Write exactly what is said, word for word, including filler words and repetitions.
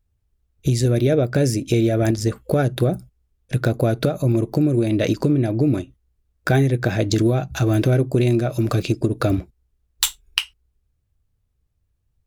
Eizooba ry'abakazi eryabandize kukwatwa rikakwatwa omu rukumi rwenda ikumi na gumwe kandi rikahagirwa abantu barikurenga omu kakiikuro kamwe.